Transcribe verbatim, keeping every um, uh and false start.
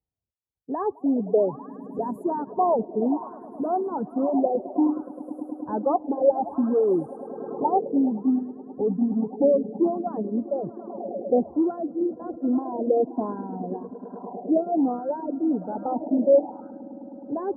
Láti ibẹ̀ yà sí apá ọ̀tún lọ́nà tí ó lọ sí Àgọ́ Palace Road. Láti ibi òbírípo tí ó wà níbẹ̀, tẹ̀síwájú láti máa lọ tààrà sí ọ̀nà Àràádú Babátúndé. Láti